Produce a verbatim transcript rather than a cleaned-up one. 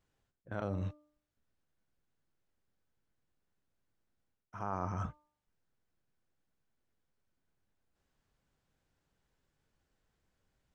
Ờ. À.